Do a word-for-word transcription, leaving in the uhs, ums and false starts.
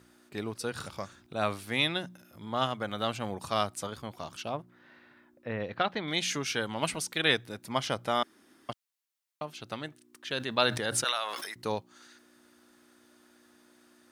כאילו צריך להבין מה הבן אדם שמולך צריך ממך עכשיו. הכרתי מישהו שממש מזכיר לי את מה שאתה, שתמיד כשהייתי בא להתייעץ אליו איתו,